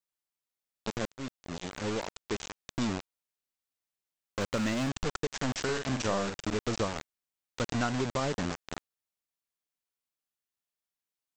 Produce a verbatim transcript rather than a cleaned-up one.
But the man took the trencher and jar to the bazaar, but none would buy them.